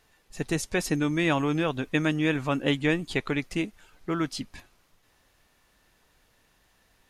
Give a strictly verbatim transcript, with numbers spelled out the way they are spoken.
Cette espèce est nommée en l'honneur de Emanuel van Eygen qui a collecté l'holotype.